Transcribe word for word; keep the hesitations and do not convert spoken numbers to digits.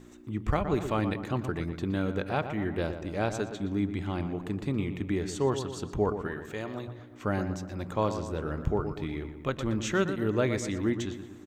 You probably find it comforting to know that after your death, the assets you leave behind will continue to be a source of support for your family, friends, and the causes that are important to you. But to ensure that your legacy reaches